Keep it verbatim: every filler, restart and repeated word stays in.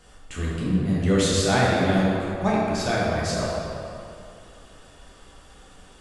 Drinking and your society, I am quite beside myself.